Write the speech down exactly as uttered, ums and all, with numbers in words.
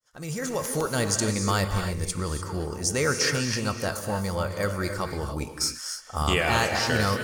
I mean, here's what Fortnite is doing, in my opinion, that's really cool, is they are changing up that formula every couple of weeks. Um, yeah, at, sure. You know,